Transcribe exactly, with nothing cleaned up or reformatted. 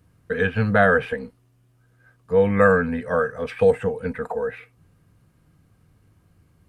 is embarrassing. Go learn the art of social intercourse.